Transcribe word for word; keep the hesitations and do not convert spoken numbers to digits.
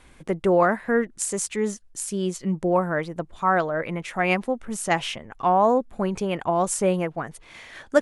At the door, her sisters seized and bore her to the parlor in a triumphal procession, all pointing and all saying at once, "Look